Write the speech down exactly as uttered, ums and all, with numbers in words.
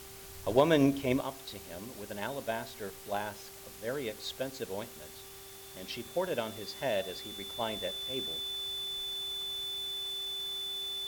A woman came up to him with an alabaster flask of very expensive ointment, and she poured it on his head as he reclined at table.